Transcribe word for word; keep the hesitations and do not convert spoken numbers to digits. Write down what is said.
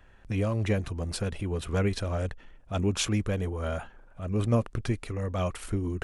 The young gentleman said he was very tired, and would sleep anywhere, and was not particular about food,